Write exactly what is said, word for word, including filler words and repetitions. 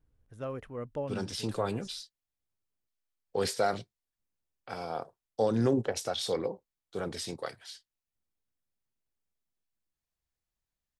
durante cinco años, o estar uh, o nunca estar solo durante cinco años.